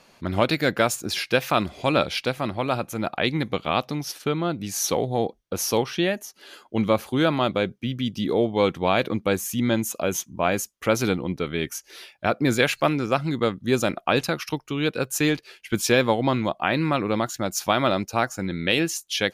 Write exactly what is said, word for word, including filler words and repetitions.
Mein heutiger Gast ist Stefan Holler. Stefan Holler hat seine eigene Beratungsfirma, die Soho Associates, und war früher mal bei B B D O Worldwide und bei Siemens als Vice President unterwegs. Er hat mir sehr spannende Sachen über, wie er seinen Alltag strukturiert, erzählt, speziell warum man nur einmal oder maximal zweimal am Tag seine Mails checkt